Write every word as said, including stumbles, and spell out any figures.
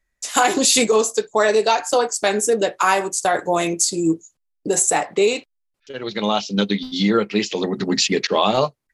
time she goes to court. It got so expensive that I would start going to the set date. Said it was going to last another year at least, till we'd see a trial.